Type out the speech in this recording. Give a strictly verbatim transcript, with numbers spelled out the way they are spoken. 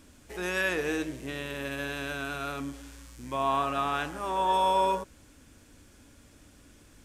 in him, but I know